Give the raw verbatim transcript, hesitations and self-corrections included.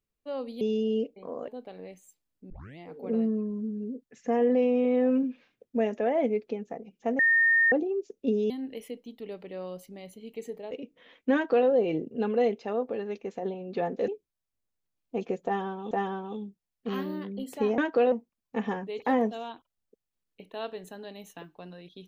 Todo bien. Y Sí, hoy, esto tal vez me acuerde. mm, sale, bueno, te voy a decir quién sale. Sale Collins y Bien ese título, pero si me decís de qué se trata. no me acuerdo del nombre del chavo, pero es el que sale en Joan, el que está, está Ah, en, sí, esa. no me acuerdo. Ajá. De hecho, Ah, estaba, estaba pensando en esa cuando dijiste.